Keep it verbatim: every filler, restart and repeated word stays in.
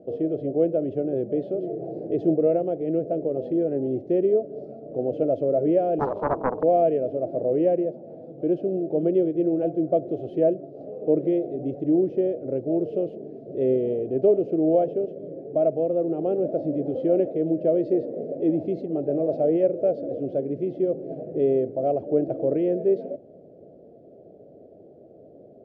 doscientos cincuenta millones de pesos. Es un programa que no es tan conocido en el Ministerio, como son las obras viales, las obras portuarias, las obras ferroviarias, pero es un convenio que tiene un alto impacto social porque distribuye recursos eh, de todos los uruguayos para poder dar una mano a estas instituciones que muchas veces es difícil mantenerlas abiertas, es un sacrificio eh, pagar las cuentas corrientes.